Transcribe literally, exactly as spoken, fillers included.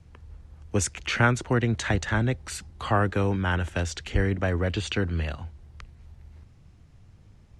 was transporting Titanic's cargo manifest carried by registered mail.